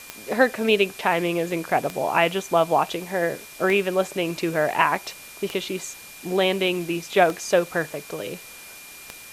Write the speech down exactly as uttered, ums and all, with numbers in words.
her comedic timing is incredible. I just love watching her, or even listening to her act, because she's landing these jokes so perfectly.